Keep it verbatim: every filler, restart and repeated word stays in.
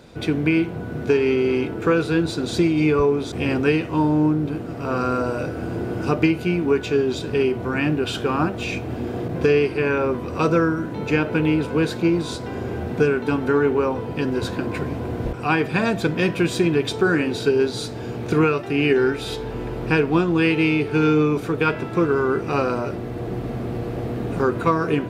to meet the presidents and C E Os, and they owned uh, Hibiki, which is a brand of scotch. They have other Japanese whiskeys that have done very well in this country. I've had some interesting experiences throughout the years. Had one lady who forgot to put her uh, her car in